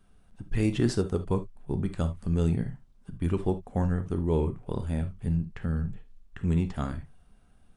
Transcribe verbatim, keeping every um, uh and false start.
The pages of the book will become familiar. The beautiful corner of the road will have been turned too many times.